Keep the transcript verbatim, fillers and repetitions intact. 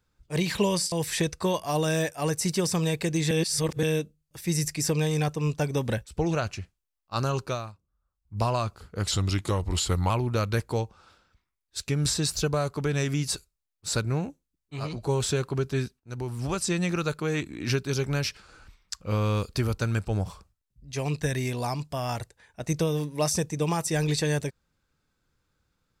rýchlosť, všetko, ale, ale cítil som niekedy, že fyzicky som není na tom tak dobre. Spoluhráči. Anelka, Balak, jak jsem říkal, prostě Maluda, Deko. S kým jsi třeba jakoby nejvíc sednul? Mm-hmm. A u koho si jakoby ty, nebo vůbec je někdo takovej, že ty řekneš, uh, ty ten mi pomohl. John Terry, Lampard a títo vlastne tí domáci Angličania, tak